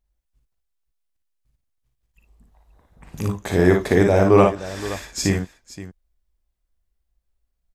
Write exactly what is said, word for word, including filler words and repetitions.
Ok, ok, dai, allora sì.